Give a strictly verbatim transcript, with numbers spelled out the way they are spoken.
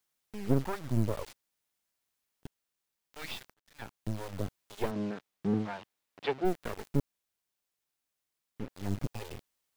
ꯖꯒꯣꯏꯒꯨꯝꯕ ꯑꯩꯉꯣꯟꯗ ꯌꯥꯝꯅ ꯅꯨꯡꯉꯥꯏ ꯖꯒꯣꯏ ꯁꯥꯕ ꯌꯥꯝ ꯍꯩ